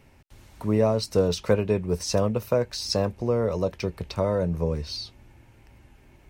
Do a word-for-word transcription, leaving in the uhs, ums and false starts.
Guiazda is credited with sound effects, sampler, electric guitar, and voice.